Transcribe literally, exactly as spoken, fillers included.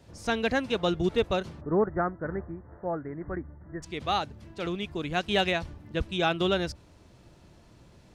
संगठन के बलबूते पर रोड जाम करने की कॉल देनी पड़ी, जिसके बाद चढ़ूनी को रिहा किया गया, जबकि आंदोलन